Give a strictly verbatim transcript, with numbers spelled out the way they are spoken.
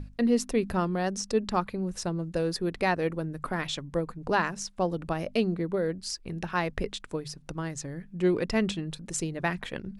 and his three comrades stood talking with some of those who had gathered when the crash of broken glass, followed by angry words in the high-pitched voice of the miser, drew attention to the scene of action.